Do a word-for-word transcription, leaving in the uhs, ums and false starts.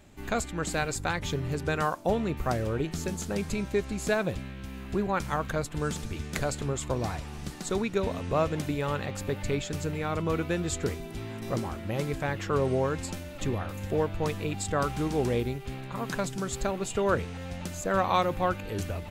Customer satisfaction has been our only priority since nineteen fifty-seven. We want our customers to be customers for life, so we go above and beyond expectations in the automotive industry. From our manufacturer awards to our four point eight star Google rating, our customers tell the story. Serra Auto Park is the